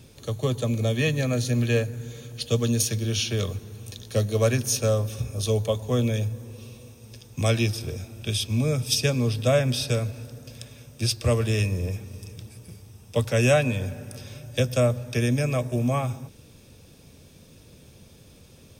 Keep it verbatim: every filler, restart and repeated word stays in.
какое-то мгновение на земле, чтобы не согрешил, как говорится в заупокойной молитве. То есть мы все нуждаемся в исправлении. Покаяние – это перемена ума.